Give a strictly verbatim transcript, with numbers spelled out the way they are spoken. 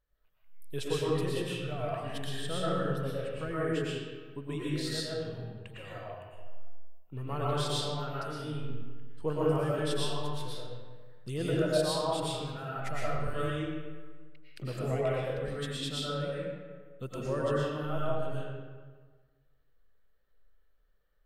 is for the attention of God. His concern is that his prayers would be acceptable to God. I'm reminded of Psalm nineteen. It's one of my favorite songs. The end of that song, I try to pray before I get to preach each Sunday. Let the words of my mouth